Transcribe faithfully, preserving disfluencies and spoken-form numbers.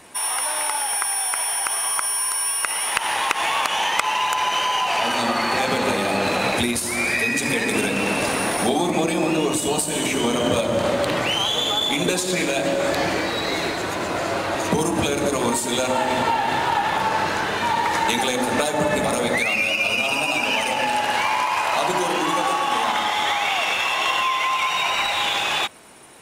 Please தெரிஞ்சு கேட்டுக்கிறேன். ஒவ்வொரு முறையும் வந்து ஒரு சோசியல் இஷ்யூ வரப்ப இண்டஸ்ட்ரியில் பொறுப்பில் இருக்கிற ஒரு சிலர் எங்களை கட்டாயப்படுத்தி வர வைக்கிறாங்க. அதனால தான் நாங்கள் வரோம். அதுக்கு ஒரு